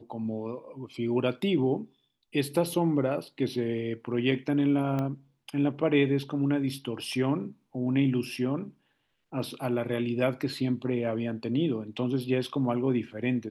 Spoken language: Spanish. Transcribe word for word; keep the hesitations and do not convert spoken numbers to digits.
como figurativo, estas sombras que se proyectan en la, en la pared es como una distorsión o una ilusión a, a la realidad que siempre habían tenido. Entonces ya es como algo diferente.